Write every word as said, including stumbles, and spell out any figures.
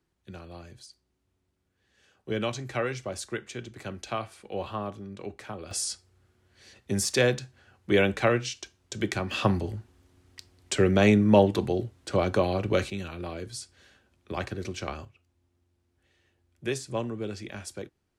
in our lives. We are not encouraged by Scripture to become tough or hardened or callous. Instead, we are encouraged to become humble, to remain moldable to our God working in our lives like a little child. This vulnerability aspect